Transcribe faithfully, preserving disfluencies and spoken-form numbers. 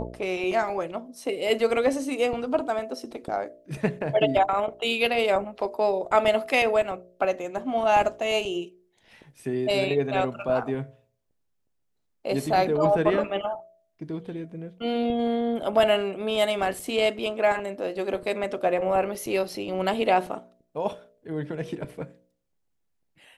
Ok, ah, bueno, sí, eh, yo creo que ese sí, en un departamento sí te cabe. Pero ya un tigre ya es un poco, a menos que, bueno, pretendas mudarte y Sí, tiene eh, que a tener un otro lado. patio. ¿Y a ti qué te Exacto, o por lo gustaría? menos. ¿Qué te gustaría tener? Mm, bueno, en- mi animal sí es bien grande, entonces yo creo que me tocaría mudarme sí o sí, una jirafa. Oh, igual que una jirafa.